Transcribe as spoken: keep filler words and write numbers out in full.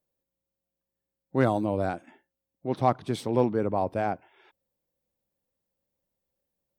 We all know that. We'll talk just a little bit about that.